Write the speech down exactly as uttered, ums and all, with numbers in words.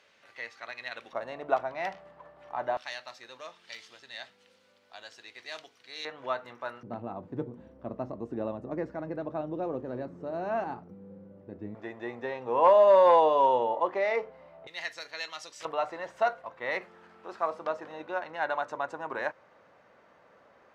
Oke, sekarang ini ada bukanya. Ini belakangnya ada kayak tas gitu bro, kayak sebelah sini ya. Ada sedikit ya, mungkin buat nyimpan entahlah apa itu, kertas atau segala macam. Oke, sekarang kita bakalan buka bro. Kita lihat. Set. Jeng jeng jeng jeng. Oh, oke. Okay. Ini headset kalian masuk sebelah sini. Set. Oke. Okay. Terus kalau sebelah sini juga ini ada macam-macamnya bro ya.